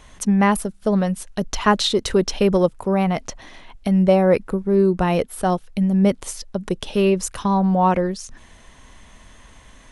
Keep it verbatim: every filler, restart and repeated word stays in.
Its massive filaments attached it to a table of granite, and there it grew by itself in the midst of the cave's calm waters.